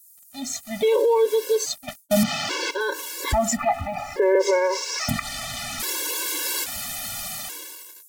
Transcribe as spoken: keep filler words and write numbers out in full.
this video or the description uh, how to get this server.